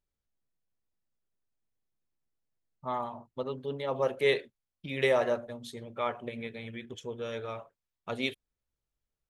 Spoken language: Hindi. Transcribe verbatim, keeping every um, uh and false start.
हाँ मतलब दुनिया भर के कीड़े आ जाते हैं उसी में, काट लेंगे, कहीं भी कुछ हो जाएगा। अजीब।